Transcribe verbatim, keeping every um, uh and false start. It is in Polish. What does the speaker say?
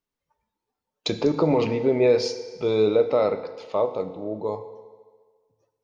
Czy tylko możliwym jest, by letarg trwał tak długo?